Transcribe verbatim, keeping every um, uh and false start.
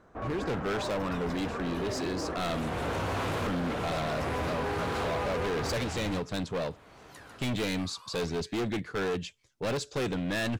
Here's the verse I wanted to read for you. This is um, from uh, oh, here, Second Samuel ten twelve. King James says this: "Be of good courage. Let us play the men